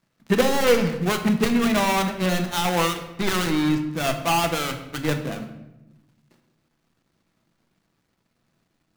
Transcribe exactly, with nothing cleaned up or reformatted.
Today, we're continuing on in our series, uh, Father, Forgive Them.